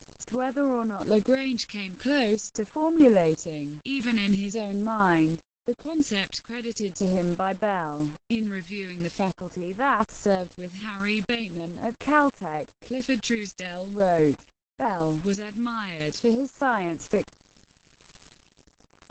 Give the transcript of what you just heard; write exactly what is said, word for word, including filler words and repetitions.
whether or not Lagrange came close to formulating, even in his own mind, the concept credited to him by Bell. In reviewing the faculty that served with Harry Bateman at Caltech, Clifford Truesdell wrote, Bell was admired for his science fiction